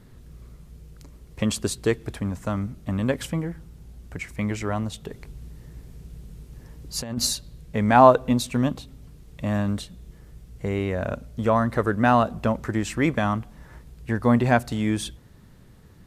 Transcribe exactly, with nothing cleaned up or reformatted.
Pinch the stick between the thumb and index finger. Put your fingers around the stick. Since a mallet instrument and a uh, yarn-covered mallet don't produce rebound, you're going to have to use